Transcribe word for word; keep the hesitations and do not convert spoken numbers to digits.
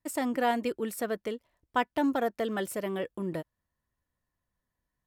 മകരസംക്രാന്തി ഉത്സവത്തിൽ പട്ടം പറത്തൽ മത്സരങ്ങൾ ഉണ്ട്.